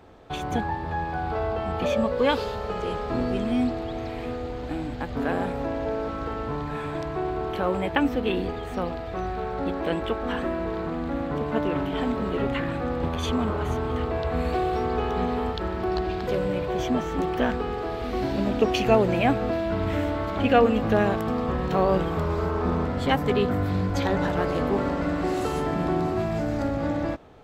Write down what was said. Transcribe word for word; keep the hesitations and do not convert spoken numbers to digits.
아시죠? 이렇게 심었고요. 이제 여기는 음, 아까 겨우내 땅속에 있어 있던 쪽파 쪽파도 이렇게 한 군데로 다 이렇게 심어 놓았습니다. 이제 오늘 이렇게 심었으니까 오늘 또 비가 오네요. 비가 오니까 더 씨앗들이 잘 발아되고